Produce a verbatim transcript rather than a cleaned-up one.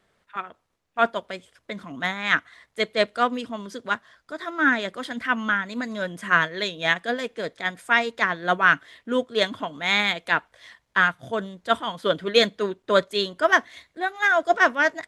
พอพอตกไปเป็นของแม่อะเจ็บเจ็บก็มีความรู้สึกว่าก็ทำไมอ่ะก็ฉันทำมานี่มันเงินฉันอะไรอย่างเงี้ยก็เลยเกิดการไฟกันระหว่างลูกเลี้ยงของแม่กับอ่าคนเจ้าของสวนทุเรียนตัวตัวจริงก็แบบเรื่องราวก็แบบว่า